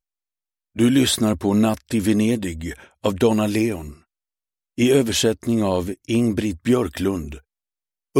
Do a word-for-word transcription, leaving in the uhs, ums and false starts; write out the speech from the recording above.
Du lyssnar på Natt i Venedig av Donna Leon, i översättning av Ingrid Björklund,